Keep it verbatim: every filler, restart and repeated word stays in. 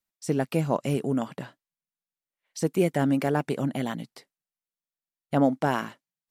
sillä keho ei unohda. Se tietää, minkä läpi on elänyt. Ja mun pää